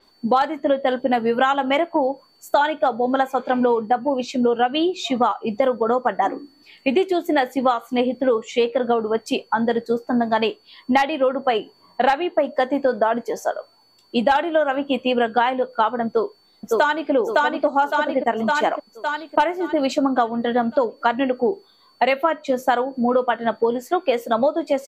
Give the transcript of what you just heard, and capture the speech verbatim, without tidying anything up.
బాధితులు తెలిపిన వివరాల మేరకు స్థానిక బొమ్మల సత్రంలో డబ్బు విషయంలో రవి, శివ ఇద్దరు గొడవ పడ్డారు. ఇది చూసిన శివ స్నేహితుడు శేఖర్ గౌడ్ వచ్చి అందరూ చూస్తుండగానే నడి రోడ్డుపై రవిపై కత్తితో దాడి చేశాడు. ఈ దాడిలో రవికి తీవ్ర గాయాలు కావడంతో స్థానికులు స్థానిక హాస్పిటల్కి తరలించారు. పరిస్థితి విషమంగా ఉండడంతో కర్నూలుకు రెఫర్ చేశారు. మూడో పట్టణ పోలీసులు కేసు నమోదు చేసి